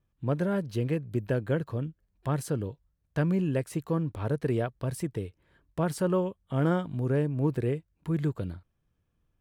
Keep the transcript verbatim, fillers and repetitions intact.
ᱢᱟᱫᱽᱫᱨᱟᱡᱽ ᱡᱮᱜᱮᱫᱵᱤᱨᱫᱟᱹᱜᱟᱲ ᱠᱷᱚᱱ ᱯᱟᱨᱥᱟᱞᱚᱜ ᱛᱟᱢᱤᱞ ᱞᱮᱠᱥᱤᱠᱚᱱ ᱵᱷᱟᱨᱚᱛ ᱨᱮᱭᱟᱜ ᱯᱟᱹᱨᱥᱤ ᱛᱮ ᱯᱟᱨᱥᱟᱞᱚᱜ ᱟᱹᱲᱟᱹ ᱢᱩᱨᱟᱹᱭ ᱢᱩᱫᱽᱨᱮ ᱯᱩᱭᱞᱩ ᱠᱟᱱᱟ ᱾